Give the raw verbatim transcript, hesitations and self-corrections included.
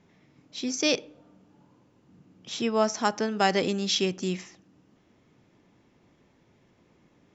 she said she was heartened by the initiative